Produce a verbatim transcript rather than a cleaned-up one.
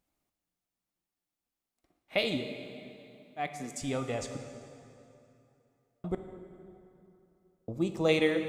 Hey, back to the T O desk. A week later,